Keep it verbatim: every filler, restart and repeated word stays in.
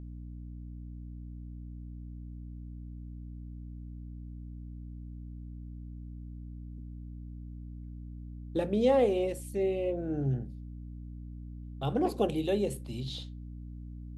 La mía es... em, vámonos con Lilo y Stitch.